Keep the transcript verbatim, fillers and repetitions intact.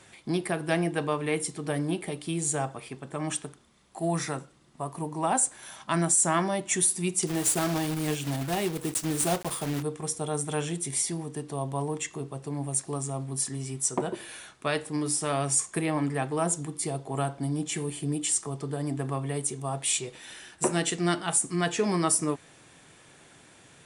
Никогда не добавляйте туда никакие запахи, потому что кожа вокруг глаз, она самая чувствительная, самая нежная, да, и вот этими запахами вы просто раздражите всю вот эту оболочку, и потом у вас глаза будут слезиться, да, поэтому с, с кремом для глаз будьте аккуратны, ничего химического туда не добавляйте вообще. Значит, на, на чем у нас новый?